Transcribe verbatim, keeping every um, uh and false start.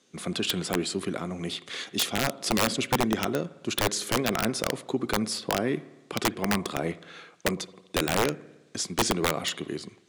Von Tischtennis habe ich so viel Ahnung nicht. Ich fahre zum ersten Spiel in die Halle, du stellst Feng an eins auf, Kubik an zwei, Patrick Baumann drei. Und der Laie ist ein bisschen überrascht gewesen.